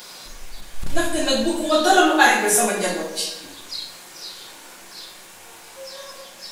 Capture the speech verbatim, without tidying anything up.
ndaxte nag bëgguma dara lu arrivé sama njaboot ci